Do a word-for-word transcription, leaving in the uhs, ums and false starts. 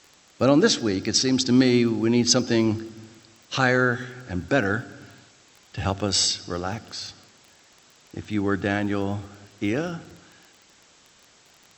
But on this week, it seems to me we need something higher and better to help us relax. If you were Daniel Ea,